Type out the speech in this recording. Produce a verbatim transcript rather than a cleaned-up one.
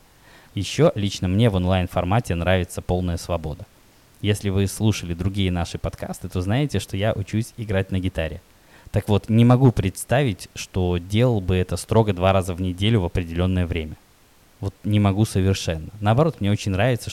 Еще лично мне в онлайн-формате нравится полная свобода. Если вы слушали другие наши подкасты, то знаете, что я учусь играть на гитаре. Так вот, не могу представить, что делал бы это строго два раза в неделю в определенное время. Вот не могу совершенно. Наоборот, мне очень нравится,